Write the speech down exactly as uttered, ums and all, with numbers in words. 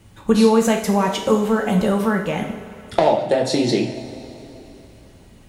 Would you always like to watch over and over again? Oh, that's easy.